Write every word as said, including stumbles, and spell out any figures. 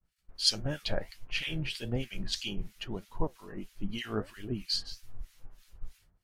Symantec changed the naming scheme to incorporate the year of release.